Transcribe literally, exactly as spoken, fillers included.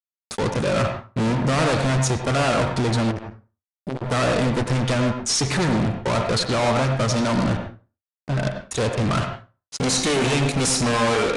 två till det då. Mm. Då hade jag kunnat sitta där och liksom inte tänka en sekund på att jag skulle avrättas inom eh, tre timmar. Så en skurhink med smör,